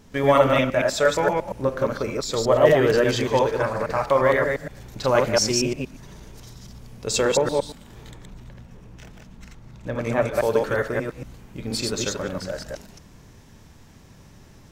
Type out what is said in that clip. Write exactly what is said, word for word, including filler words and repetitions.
We want to make that circle look complete. So what I do is I usually hold it kind of like a taco right here until I can see the circles. Then when you have it folded correctly, you can see the circle inside.